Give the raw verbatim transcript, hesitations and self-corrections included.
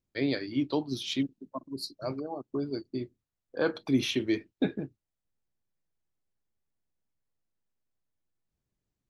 Vem aí, todos os times patrocinados, é uma coisa que é triste ver.